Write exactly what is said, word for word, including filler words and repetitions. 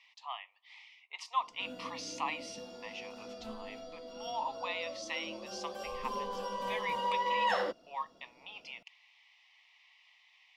time. It's not a precise measure of time, but more a way of saying that something happens very quickly or immediately.